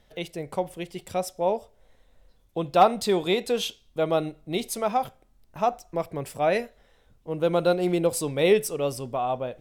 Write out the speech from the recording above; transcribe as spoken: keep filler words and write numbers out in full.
echt den Kopf richtig krass braucht. Und dann theoretisch, wenn man nichts mehr hat, macht man frei. Und wenn man dann irgendwie noch so Mails oder so bearbeiten